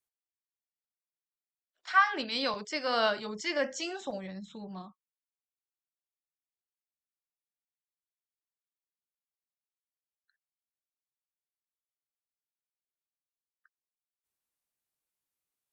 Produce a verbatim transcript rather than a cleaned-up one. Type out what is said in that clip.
它里面有这个有这个惊悚元素吗？